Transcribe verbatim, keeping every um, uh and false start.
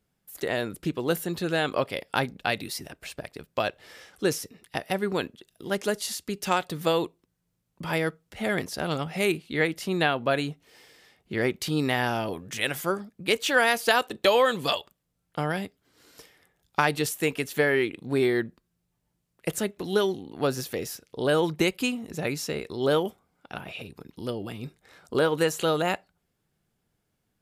and people listen to them. Okay, I, I do see that perspective. But listen, everyone, like, let's just be taught to vote by our parents. I don't know. Hey, you're eighteen now, buddy. You're eighteen now, Jennifer. Get your ass out the door and vote. All right? I just think it's very weird. It's like Lil, what's his face? Lil Dicky? Is that how you say it? Lil? I hate when Lil Wayne. Lil this, Lil that.